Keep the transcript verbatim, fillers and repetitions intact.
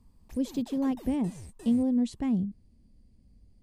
Which did you like best, England or Spain?